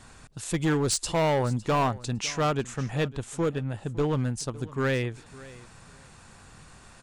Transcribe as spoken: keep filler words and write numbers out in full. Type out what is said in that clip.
The figure was tall and gaunt and shrouded from head to foot in the habiliments of the grave.